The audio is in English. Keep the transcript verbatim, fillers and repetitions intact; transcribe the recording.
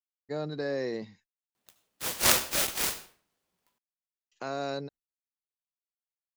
Going today. Uh,